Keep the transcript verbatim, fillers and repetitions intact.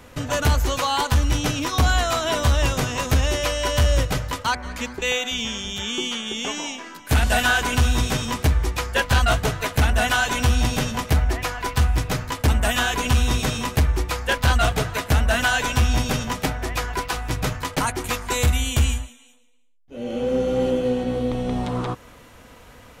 तेरा स्वाद नहीं ओए ओए ओए ओए ओए अख तेरी खांदा नागनी जट्टां दा पुत्त खांदा नागनी खांदा नागनी जट्टां दा पुत्त खांदा नागनी अख तेरी।